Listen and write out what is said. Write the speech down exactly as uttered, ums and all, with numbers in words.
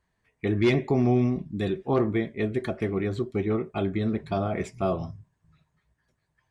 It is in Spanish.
El bien común del orbe es de categoría superior al bien de cada estado.